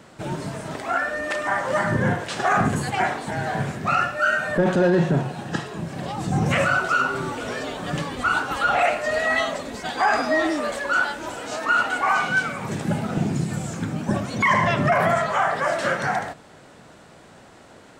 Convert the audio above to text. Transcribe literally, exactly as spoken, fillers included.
Forza la destra.